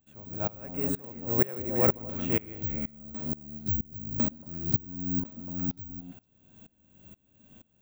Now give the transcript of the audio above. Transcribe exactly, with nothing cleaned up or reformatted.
Yo, la verdad que eso lo voy a averiguar cuando llegue.